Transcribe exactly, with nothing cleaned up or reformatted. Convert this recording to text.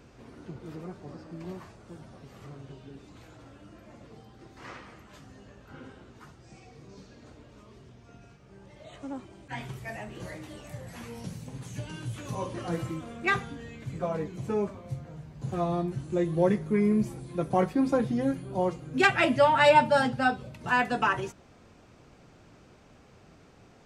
Shut up. It's gonna be right here. Okay, I see. Yeah. Got it. So, um, like body creams, the perfumes are here, or? Yeah, I don't. I have the the I have the bodies.